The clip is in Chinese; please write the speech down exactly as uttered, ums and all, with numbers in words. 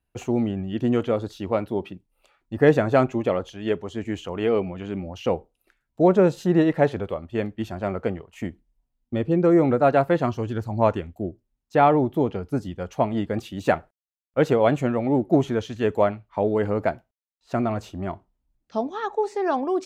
书名你一听就知道是奇幻作品，你可以想象主角的职业不是去狩猎恶魔就是魔兽。不过这系列一开始的短片比想象的更有趣，每篇都用了大家非常熟悉的童话典故，加入作者自己的创意跟奇想，而且完全融入故事的世界观，毫无违和感，相当的奇妙。童话故事融入